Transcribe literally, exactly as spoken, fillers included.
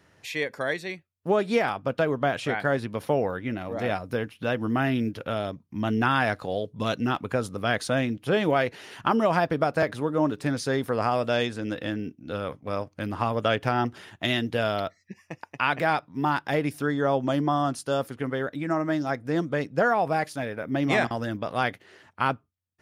shit crazy? Well, yeah, but they were batshit right. crazy before, you know. Right. Yeah, they they remained uh, maniacal, but not because of the vaccine. So anyway, I'm real happy about that because we're going to Tennessee for the holidays in the in uh, well in the holiday time, and uh, I got my eighty-three year old Meemaw and stuff is going to be, you know what I mean? Like them, be, they're all vaccinated, Meemaw yeah. and all them, but like I.